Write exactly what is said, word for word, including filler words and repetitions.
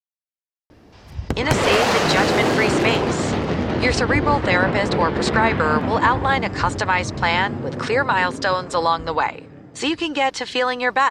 In a safe and judgment-free space, your Cerebral therapist or prescriber will outline a customized plan with clear milestones along the way, so you can get to feeling your best.